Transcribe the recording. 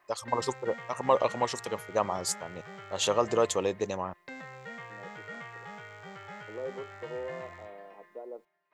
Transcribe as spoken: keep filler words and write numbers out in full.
اخر مره شفت اخر مره اخر مره شفت كان في جامعه يا اسطى، يعني أنا شغال دلوقتي ولا ايه الدنيا معاك؟ والله بص هو آه، هبدأ لك